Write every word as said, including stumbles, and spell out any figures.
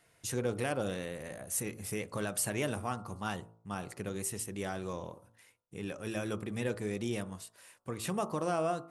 Yo creo, claro, eh, se, se colapsarían los bancos mal, mal. Creo que ese sería algo, eh, lo, lo- lo primero que veríamos. Porque yo me acordaba